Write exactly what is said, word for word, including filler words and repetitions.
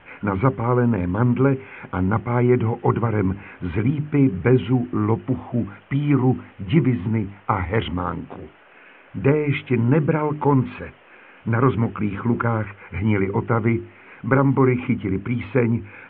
na zapálené mandle a napájet ho odvarem z lípy, bezu, lopuchu, píru, divizny a heřmánku. Déšť nebral konce. Na rozmoklých lukách hnily otavy, brambory chytily plíseň